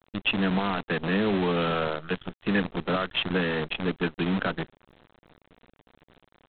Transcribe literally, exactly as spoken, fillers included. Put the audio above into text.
Cinema Ateneu, le susținem cu drag și le, și le găzduim ca de